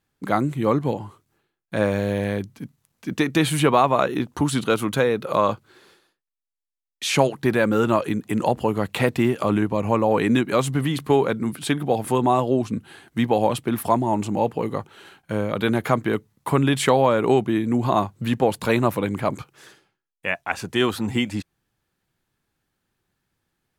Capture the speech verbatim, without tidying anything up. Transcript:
gange i Aalborg. Øh, det, det, det synes jeg bare var et pudsigt resultat, og sjovt det der med, når en, en oprykker kan det og løber et hold over ende. Jeg er også bevis på, at nu Silkeborg har fået meget rosen. Viborg har også spillet fremragende som oprykker. Øh, og den her kamp bliver kun lidt sjovere, at O B nu har Viborgs træner for den kamp. Ja, altså det er jo sådan helt